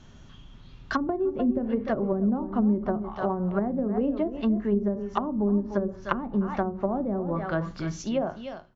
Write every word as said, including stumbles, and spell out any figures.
Companies interpreted were not committed on whether wages increases or bonuses are in store for their workers this year.